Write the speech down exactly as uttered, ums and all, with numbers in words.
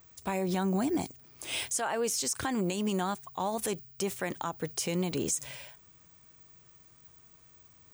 inspire young women. So I was just kind of naming off all the different opportunities.